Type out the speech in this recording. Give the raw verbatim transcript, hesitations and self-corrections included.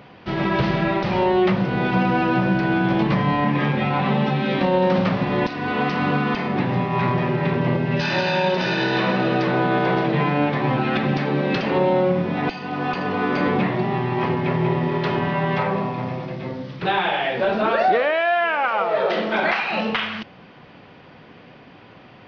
Nice. That's awesome. Yeah. Great.